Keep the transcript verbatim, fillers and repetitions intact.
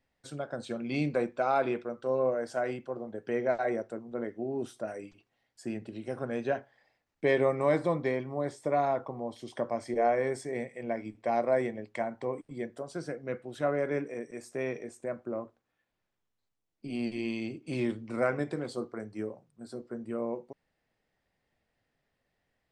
es una canción linda y tal, y de pronto es ahí por donde pega y a todo el mundo le gusta y se identifica con ella, pero no es donde él muestra como sus capacidades en, en la guitarra y en el canto. Y entonces eh, me puse a ver el, el- este, este Unplugged y, y realmente me sorprendió, me sorprendió